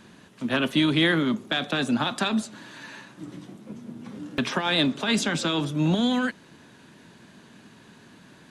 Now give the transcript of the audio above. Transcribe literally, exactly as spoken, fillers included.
We've had a few here who are baptized in hot tubs. To try and place ourselves more